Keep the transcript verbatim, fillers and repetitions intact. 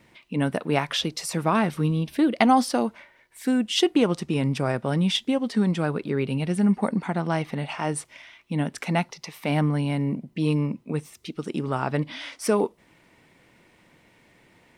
you know, that we actually, to survive, we need food. And also, food should be able to be enjoyable, and you should be able to enjoy what you're eating. It is an important part of life, and it has, you know, it's connected to family and being with people that you love. And so